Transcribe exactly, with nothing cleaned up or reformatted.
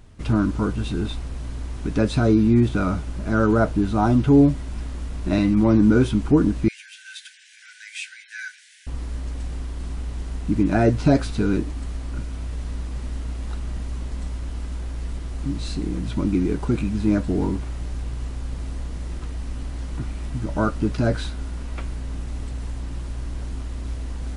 return purchases. But that's how you use the Airwrap design tool. And one of the most important features of this tool, you want to make sure you do, you can add text to it. Let's see, I just want to give you a quick example of the arc the text.